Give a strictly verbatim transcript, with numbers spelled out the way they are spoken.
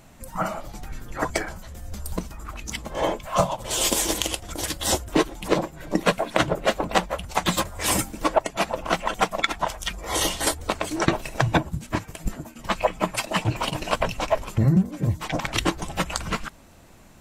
Okay. Mm-hmm.